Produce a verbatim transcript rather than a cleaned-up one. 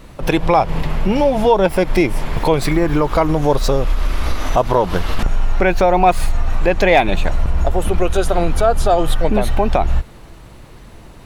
Triplat. Nu vor efectiv. Consilierii locali nu vor să aprobe. Prețul a rămas de trei ani așa. A fost un proces anunțat sau spontan? Spontan.